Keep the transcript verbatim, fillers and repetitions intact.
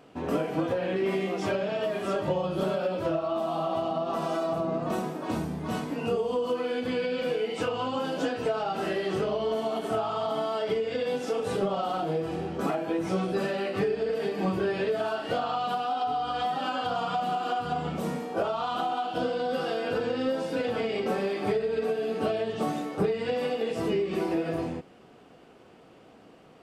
Noi puternici să pozăda, nu-i nicio încercare jos la Iisus ușoare, mai presus decât mândria ta. Tatăl îți trimite când pleci prin ispite.